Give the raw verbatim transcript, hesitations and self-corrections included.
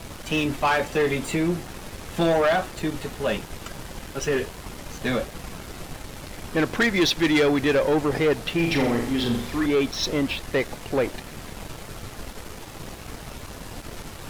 Team five thirty-two, four F, tube to plate. Let's hit it. Let's do it. In a previous video, we did an overhead T-joint using three eighths inch thick plate.